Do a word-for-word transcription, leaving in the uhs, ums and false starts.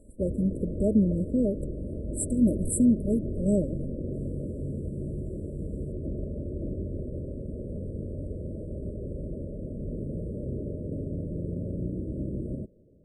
working to deaden my heart, stomach with some great blow.